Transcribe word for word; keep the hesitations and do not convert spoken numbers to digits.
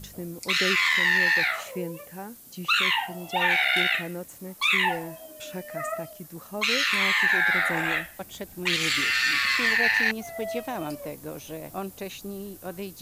rocznym odejściem Jego w święta, dzisiaj w poniedziałek wielkanocny czuję przekaz taki duchowy na jakieś odrodzenie. Odszedł mój rówieśnik. Raczej nie spodziewałam tego, że on wcześniej odejdzie.